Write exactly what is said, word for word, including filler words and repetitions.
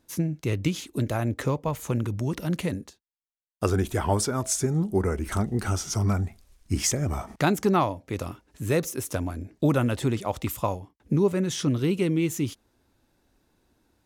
der dich und deinen Körper von Geburt an kennt. Also nicht die Hausärztin oder die Krankenkasse, sondern ich selber. Ganz genau, Peter. Selbst ist der Mann. Oder natürlich auch die Frau. Nur wenn es schon regelmäßig